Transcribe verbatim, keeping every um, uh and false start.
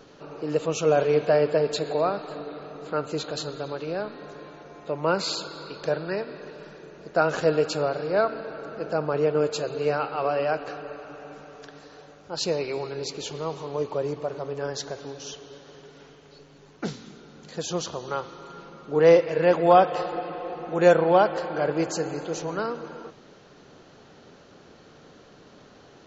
Ildefonso Larrieta eta etxekoak, Franziska Santamaria, Tomas Ikerne eta Angel Etxebarria eta Mariano Etxandia abadeak. Hasi egigun elizkizuna, jangoikoari parkamena eskatuz. Jesus jauna, gure erreguak, gure erruak garbitzen dituzuna,